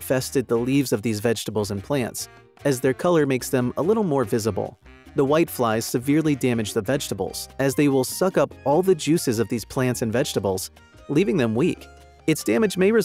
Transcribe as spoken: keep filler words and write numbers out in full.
infested the leaves of these vegetables and plants, as their color makes them a little more visible. The whiteflies severely damage the vegetables, as they will suck up all the juices of these plants and vegetables, leaving them weak. Its damage may result